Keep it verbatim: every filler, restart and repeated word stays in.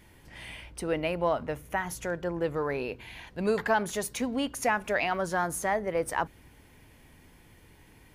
to enable the faster delivery. The move comes just two weeks after Amazon said that it's up